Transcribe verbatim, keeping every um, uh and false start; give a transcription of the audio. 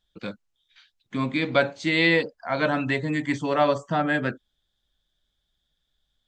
तक। क्योंकि बच्चे, अगर हम देखेंगे किशोरावस्था में